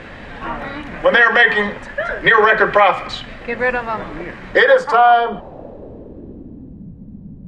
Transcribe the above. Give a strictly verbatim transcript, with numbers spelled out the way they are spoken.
when they are making near record profits. Get rid of them. It is time